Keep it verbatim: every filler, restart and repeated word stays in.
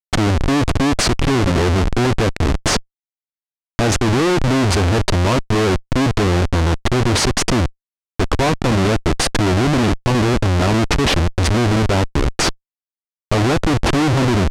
to improve food security over four decades. As the world moves ahead to March World Food Day on October sixteenth, the clock on the efforts to eliminate hunger and malnutrition is moving backwards. A record three hundred